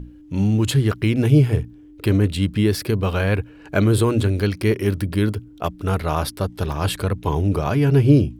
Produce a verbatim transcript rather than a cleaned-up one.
मुझे यकीन नहीं है कि मैं जी पी एस के बगैर अमेज़न जंगल के इर्द गिर्द अपना रास्ता तलाश कर पाऊंगा या नहीं।